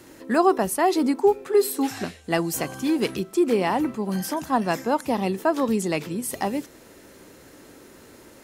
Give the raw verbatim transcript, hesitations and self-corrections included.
Le repassage est du coup plus souple. La housse active est idéale pour une centrale vapeur car elle favorise la glisse avec